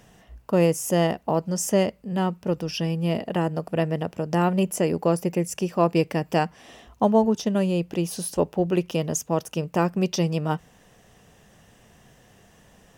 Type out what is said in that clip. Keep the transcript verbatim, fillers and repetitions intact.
koje se odnose na produženje radnog vremena prodavnica i ugostiteljskih objekata. Omogućeno je i prisustvo publike na sportskim takmičenjima.